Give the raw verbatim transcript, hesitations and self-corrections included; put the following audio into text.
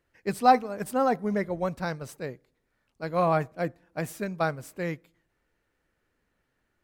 It's like it's not like we make a one-time mistake. Like, oh, I, I, I sinned by mistake.